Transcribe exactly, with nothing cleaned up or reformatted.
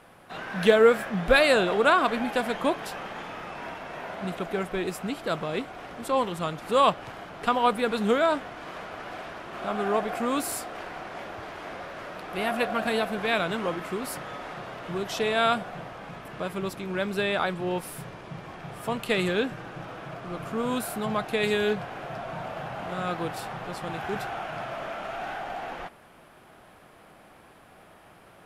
Gareth Bale, oder? Habe ich mich da verguckt? Ich glaube, Gareth Bale ist nicht dabei. Ist auch interessant. So, Kamera wieder ein bisschen höher. Da haben wir Robbie Cruz. Wäre vielleicht mal Kandidat für Werder, ne? Robbie Cruz. Wilkshire. Ballverlust gegen Ramsey. Einwurf von Cahill. Über Cruz. Nochmal Cahill. Na gut, das war nicht gut.